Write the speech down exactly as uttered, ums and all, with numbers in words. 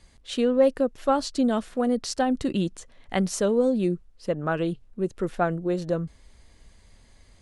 "She'll wake up fast enough when it's time to eat, and so will you," said Marie, with profound wisdom.